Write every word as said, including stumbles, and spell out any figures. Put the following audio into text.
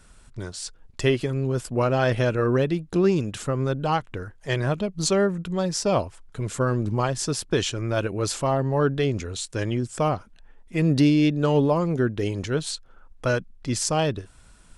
taken with what I had already gleaned from the doctor and had observed myself, confirmed my suspicion that it was far more dangerous than you thought. Indeed, no longer dangerous, but decided.